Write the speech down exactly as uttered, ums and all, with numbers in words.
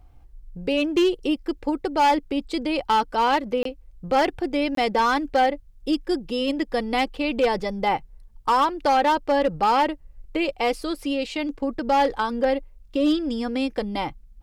बेंडी इक football pitch दे आकार दे बर्फ दे मैदान पर इक गेंद कन्नै खेढेआ जंदा ऐ, आमतौरा पर बाह्‌र ते एसोसिएशन फुटबाल आंह्‌गर केईं नियमें कन्नै।